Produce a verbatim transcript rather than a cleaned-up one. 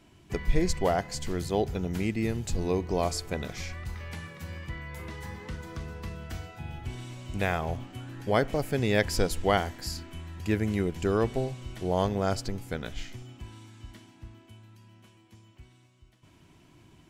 the paste wax to result in a medium to low gloss finish. Now, wipe off any excess wax, giving you a durable, long-lasting finish.